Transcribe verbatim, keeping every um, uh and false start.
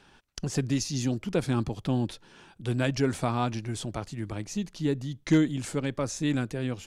cette décision tout à fait importante de Nigel Farage et de son parti du Brexit, qui a dit qu'il ferait passer l'intérieur